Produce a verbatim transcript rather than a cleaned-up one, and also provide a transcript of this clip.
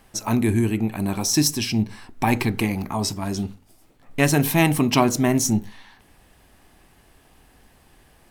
als Angehörigen einer rassistischen Biker-Gang ausweisen. Er ist ein Fan von Charles Manson.